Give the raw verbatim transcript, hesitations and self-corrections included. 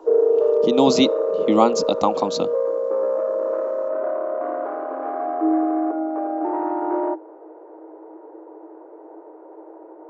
He knows it. He runs a town council.